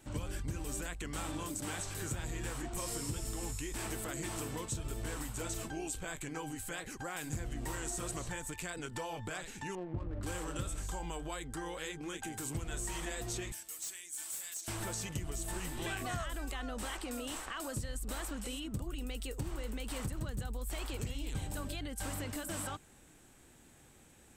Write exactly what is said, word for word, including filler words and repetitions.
But Nilazak and my lungs match, cause I hit every puff and lip gon' get if I hit the roach of the berry dust. Wolves packing Ovi-Fac, riding heavy wearing sus. My pants a cat and a dog back. You don't wanna glare at us. Call my white girl Abe Lincoln, cause when I see that chick, no chains attached, cause she give us free black. Nah, I don't got no black in me. I was just blessed with the booty, make it ooh it, make it do a double take it me. Don't get it twisted, cause it's all